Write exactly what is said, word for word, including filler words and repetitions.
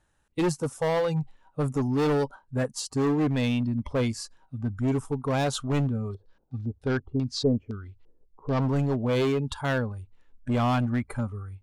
It is the falling of the little that still remained in place of the beautiful glass windows of the thirteenth century, crumbling away entirely beyond recovery.